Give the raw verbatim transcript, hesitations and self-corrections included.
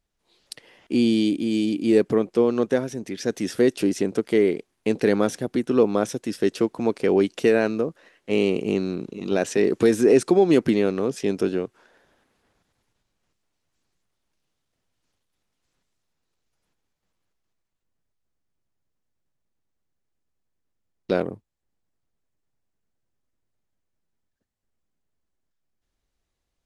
y, y, y de pronto no te vas a sentir satisfecho y siento que entre más capítulo, más satisfecho como que voy quedando eh, en, en la serie. Pues es como mi opinión, ¿no? Siento yo. Claro.